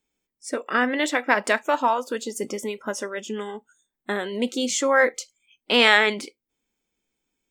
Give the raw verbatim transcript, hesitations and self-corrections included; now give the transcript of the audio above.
So I'm going to talk about Duck the Halls, which is a Disney Plus original um, Mickey short. And